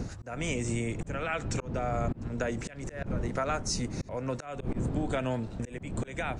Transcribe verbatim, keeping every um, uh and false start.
da mesi. Tra l'altro da, dai piani terra dei palazzi ho notato che sbucano delle piccole gabbie